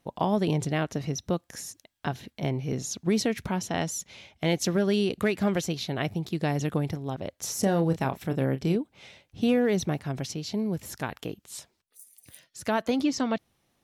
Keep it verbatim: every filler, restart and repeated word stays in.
all the ins and outs of his books of and his research process. And it's a really great conversation. I think you guys are going to love it. So without further ado, here is my conversation with Scott Gates. Scott, thank you so much